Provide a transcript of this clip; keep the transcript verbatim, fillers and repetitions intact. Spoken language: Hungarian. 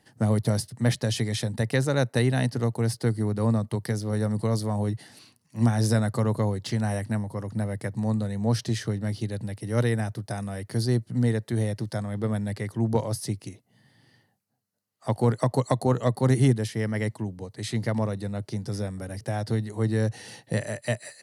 mert hogyha ezt mesterségesen te kezeled, te irányítod, akkor ez tök jó, de onnantól kezdve, hogy amikor az van, hogy más zenekarok, ahogy csinálják, nem akarok neveket mondani most is, hogy meghirdetnek egy arénát, utána egy középméretű helyet, utána meg bemennek egy klubba, az ciki. Akkor, akkor, akkor, akkor hirdesélje meg egy klubot, és inkább maradjanak kint az emberek. Tehát, hogy, hogy e, e,